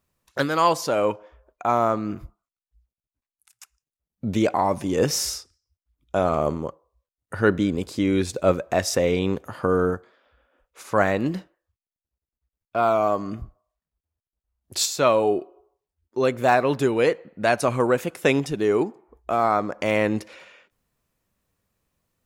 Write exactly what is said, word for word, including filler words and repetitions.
And then also, um, the obvious, um, her being accused of essaying her friend. Um, so, like, that'll do it. That's a horrific thing to do. Um, and